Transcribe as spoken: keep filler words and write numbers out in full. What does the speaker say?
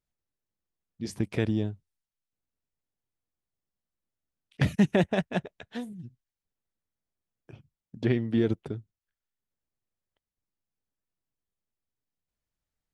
Destacaria. Yo invierto.